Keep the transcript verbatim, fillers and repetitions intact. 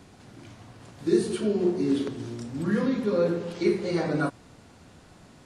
This tool is really good if they have enough